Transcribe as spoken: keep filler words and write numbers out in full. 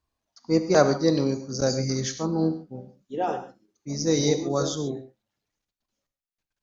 twebwe abagenewe kuzabiheshwa n'uko twizeye uwazuwe